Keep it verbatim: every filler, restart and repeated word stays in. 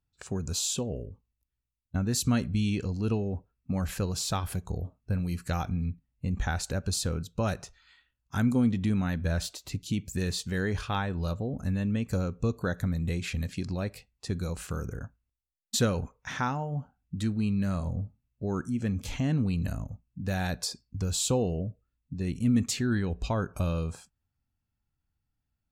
for the soul. Now, this might be a little more philosophical than we've gotten in past episodes, but I'm going to do my best to keep this very high level and then make a book recommendation if you'd like to go further. So, how do we know, or even can we know, that the soul, the immaterial part of